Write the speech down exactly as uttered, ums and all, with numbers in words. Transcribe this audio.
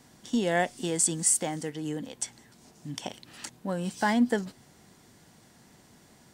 here is in standard unit. Okay, when we find the